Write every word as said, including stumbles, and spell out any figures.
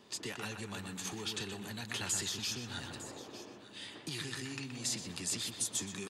der allgemeinen Vorstellung einer klassischen Schönheit. Ihre regelmäßigen Gesichtszüge